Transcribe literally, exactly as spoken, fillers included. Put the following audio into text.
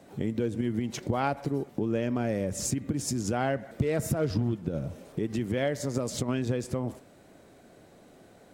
Em dois mil e vinte e quatro, o lema é: se precisar, peça ajuda. E diversas ações já estão